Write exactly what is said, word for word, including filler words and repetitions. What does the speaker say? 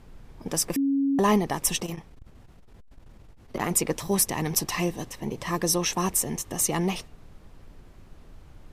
Und das Gefühl, alleine dazustehen. Der einzige Trost, der einem zuteil wird, wenn die Tage so schwarz sind, dass sie an Nächten